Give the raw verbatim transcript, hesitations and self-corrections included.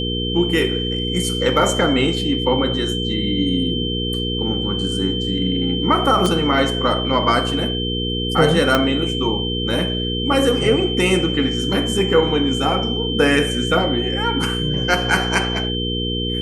Porque isso é basicamente forma de, de como eu vou dizer, de matar os animais pra, no abate, né? A Sim. gerar menos dor, né? Mas eu, eu entendo o que ele diz, mas dizer que é humanizado não desce, sabe? É...